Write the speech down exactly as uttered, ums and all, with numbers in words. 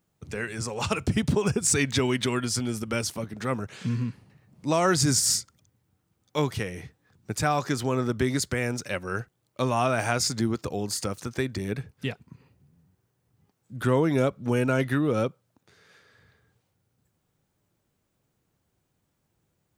there is a lot of people that say Joey Jordison is the best fucking drummer. Mm-hmm. Lars is okay. Metallica is one of the biggest bands ever. A lot of that has to do with the old stuff that they did. Yeah. Growing up, when I grew up,